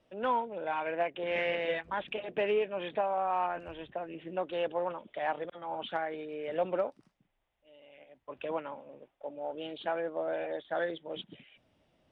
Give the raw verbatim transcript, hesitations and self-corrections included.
No, la verdad que más que pedir nos estaba nos está diciendo que pues bueno que arrimemos ahí el hombro, eh, porque bueno, como bien sabe, pues, sabéis, pues